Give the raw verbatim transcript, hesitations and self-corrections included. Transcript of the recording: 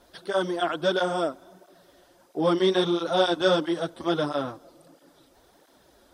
الأحكام أعدلها ومن الآداب أكملها.